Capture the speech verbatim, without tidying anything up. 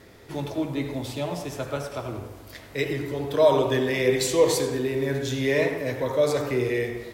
Il contrôle des consciences et ça passe par l'eau. E il controllo delle risorse e delle energie è qualcosa che